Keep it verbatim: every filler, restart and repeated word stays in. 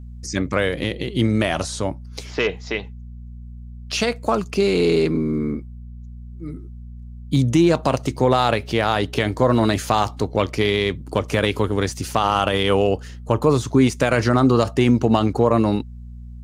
sempre eh, immerso. Sì, sì. C'è qualche mh, idea particolare che hai, che ancora non hai fatto, qualche, qualche record che vorresti fare, o qualcosa su cui stai ragionando da tempo ma ancora non,